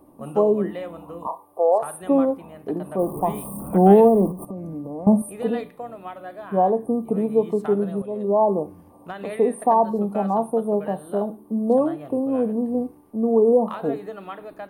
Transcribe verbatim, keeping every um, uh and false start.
ಒಂದು ಒಳ್ಳೆ ಒಂದು ಸಾಧನೆ ಮಾಡ್ತೀನಿ ಅಂತಕ್ಕಂಥ ಗುರಿ ಇದೆಲ್ಲ ಇಟ್ಕೊಂಡು ಮಾಡಿದಾಗ ನಾನು ಹೇಳಿರ್ತಕ್ಕಂಥ ಸುಖ ಸಂಪತ್ತುಗಳೆಲ್ಲ ಚೆನ್ನಾಗಿ ಅನುಕೂಲ ಆಗುತ್ತೆ. ಆದ್ರೆ ಇದನ್ನ ಮಾಡ್ಬೇಕಾದ್ರೆ